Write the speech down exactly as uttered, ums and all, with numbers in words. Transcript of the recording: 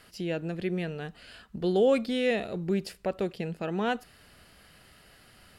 и одновременно блоги, быть в потоке информации.